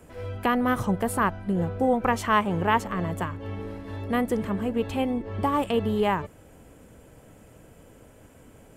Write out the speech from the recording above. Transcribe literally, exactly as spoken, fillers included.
การมาของกษัตริย์เหนือปวงประชาแห่งราชอาณาจักรนั่นจึงทำให้บริเตนได้ไอเดีย